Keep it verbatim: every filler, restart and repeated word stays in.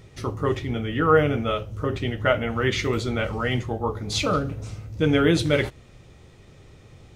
for protein in the urine and the protein to creatinine ratio is in that range where we're concerned, then there is medication